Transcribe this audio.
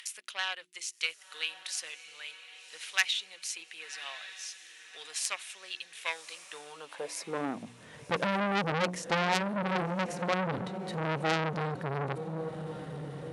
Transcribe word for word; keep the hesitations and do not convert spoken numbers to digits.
The cloud of this death gleamed certainly, the flashing of Sepia's eyes, or the softly enfolding dawn of her smile. But only the next day, only the next moment, to move on darker than before.